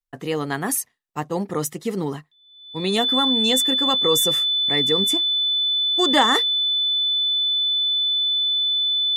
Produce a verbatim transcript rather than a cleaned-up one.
Смотрела на нас, потом просто кивнула. «У меня к вам несколько вопросов. Пройдемте?» «Куда?»